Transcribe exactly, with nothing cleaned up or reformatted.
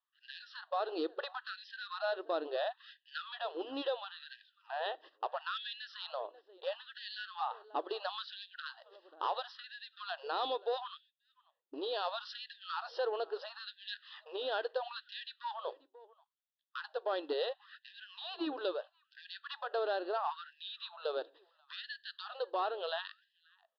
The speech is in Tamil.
பாருங்க எப்படிப்பட்ட அரசரா வராரு பாருங்க. நம்மிடம் உன்னிடம் வருகிற அப்ப நாம என்ன செய்யணும்? என்கிட்ட எல்லாரும் வா அப்படின்னு நம்ம சொல்லக்கூடாது. அவர் செய்ததை போல நாம போகணும். நீ அவர் செய்த அரசர் உனக்கு செய்தது போல நீ அடுத்தவங்களை தேடி போகணும். அடுத்த பாயிண்ட், நீதி உள்ளவர். எப்படிப்பட்டவரா இருக்கிறார்? அவர் நீதி உள்ளவர். வேதத்தை திறந்து பாருங்களேன்.